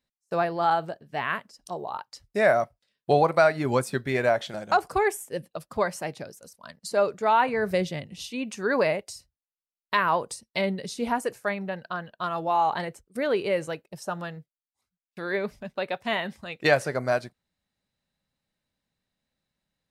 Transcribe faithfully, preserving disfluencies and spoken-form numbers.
So I love that a lot. Yeah. Well, what about you? What's your Be It action item? Of course, of course I chose this one. So draw your vision. She drew it out and she has it framed on, on, on a wall. And it really is like if someone drew with like a pen, like, yeah, it's like a magic